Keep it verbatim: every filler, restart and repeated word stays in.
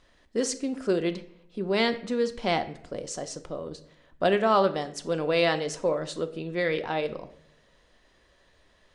This concluded, he went to his patent place, I suppose, but at all events went away on his horse looking very idle.